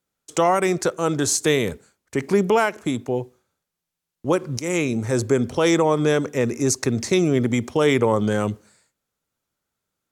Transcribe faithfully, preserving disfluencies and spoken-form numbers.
starting to understand, particularly black people, what game has been played on them and is continuing to be played on them.